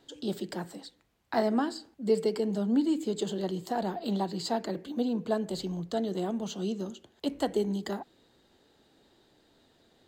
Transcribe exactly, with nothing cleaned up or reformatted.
y eficaces. Además, desde que en dos mil dieciocho se realizara en la risaca el primer implante simultáneo de ambos oídos, esta técnica